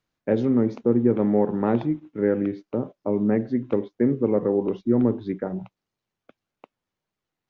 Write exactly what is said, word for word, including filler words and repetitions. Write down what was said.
És una història d'amor màgic realista al Mèxic dels temps de la Revolució Mexicana.